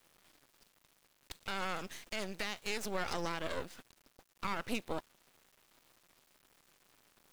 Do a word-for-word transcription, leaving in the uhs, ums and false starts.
Um, and that is where a lot of our people